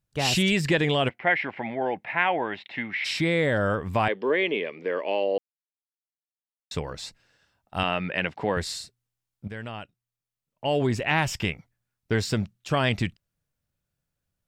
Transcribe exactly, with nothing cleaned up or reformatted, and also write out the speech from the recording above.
guest. She's getting a lot of pressure from world powers to share vibranium. They're all source. Um, and, of course, they're not always asking. There's some trying to